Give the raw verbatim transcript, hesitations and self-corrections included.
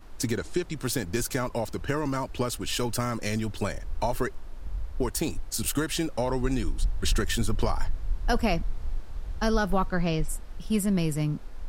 to get a fifty percent discount off the Paramount Plus with Showtime annual plan. Offer fourteen. Subscription auto-renews. Restrictions apply. Okay. I love Walker Hayes. He's amazing.